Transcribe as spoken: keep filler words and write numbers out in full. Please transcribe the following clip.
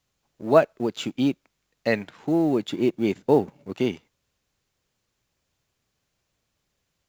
What would you eat and who would you eat with? Oh, okay.